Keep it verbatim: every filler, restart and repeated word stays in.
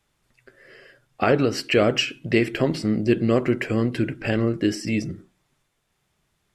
Idlers judge Dave Thompson did not return to the panel this season.